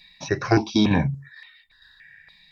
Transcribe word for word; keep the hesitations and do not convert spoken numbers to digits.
C'est tranquille.